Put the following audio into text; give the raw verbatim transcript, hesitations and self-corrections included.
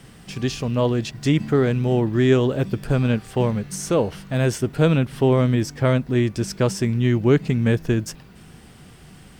traditional knowledge deeper and more real at the Permanent Forum itself. And as the Permanent Forum is currently discussing new working methods,